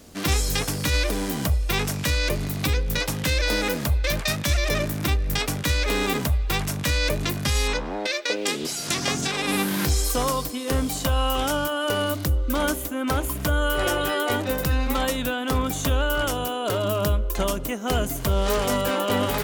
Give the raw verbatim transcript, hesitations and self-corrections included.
ساقی امشب مست مستم، می بنوشم تا که هستم.